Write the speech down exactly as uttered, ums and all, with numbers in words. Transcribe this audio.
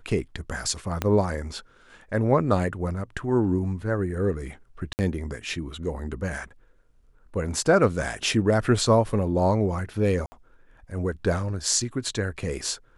cake to pacify the lions, and one night went up to her room very early, pretending that she was going to bed. But instead of that, she wrapped herself in a long white veil and went down a secret staircase